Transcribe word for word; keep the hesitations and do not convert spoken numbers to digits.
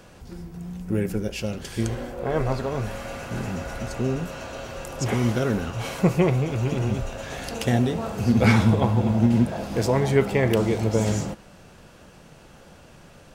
You ready for that shot of tequila? I am. How's it going? Mm, it's going. It's going better now. Candy? As long as you have candy, I'll get in the band.